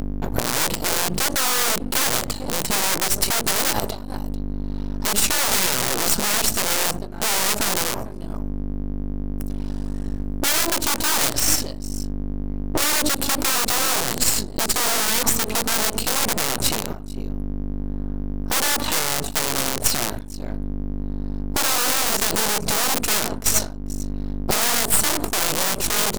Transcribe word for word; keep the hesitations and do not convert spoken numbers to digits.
around, and I didn't really get it until it was too bad. I'm sure now it was worse than I will ever know. Why did you do this? Why did you keep on doing this until you lost the people that cared about you? I don't have an answer. What I know is that you were doing drugs, and that at some point you tried